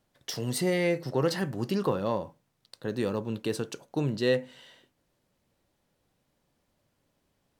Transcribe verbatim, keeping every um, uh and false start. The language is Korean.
중세 국어를 잘 못 읽어요. 그래도 여러분께서 조금 이제